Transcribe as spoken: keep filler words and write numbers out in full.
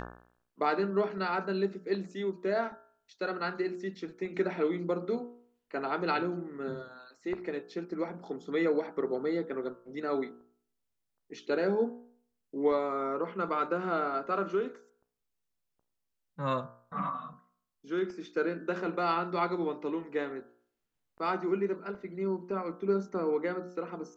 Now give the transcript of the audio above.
بعدين رحنا قعدنا نلف في ال سي وبتاع، اشترى من عندي ال سي تيشرتين كده حلوين برضو، كان عامل عليهم سيل، كان التيشيرت الواحد ب خمسمية وواحد ب أربعمية، كانوا جامدين قوي. اشتراهم ورحنا بعدها، تعرف جويكس؟ اه. جويكس اشتريت، دخل بقى عنده عجبه بنطلون جامد، فقعد يقول لي ده ب ألف جنيه وبتاع، قلت له يا اسطى هو جامد الصراحه بس